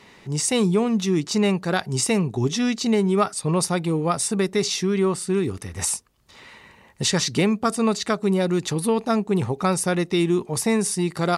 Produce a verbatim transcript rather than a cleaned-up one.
にせんよんじゅういちねんからにせんごじゅういちねんにはその作業はすべて終了する予定です。しかし原発の近くにある貯蔵タンクに保管されている汚染水から